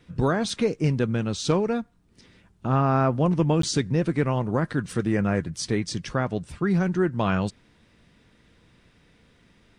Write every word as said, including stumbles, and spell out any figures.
Nebraska into Minnesota. Uh, one of the most significant on record for the United States. It traveled three hundred miles.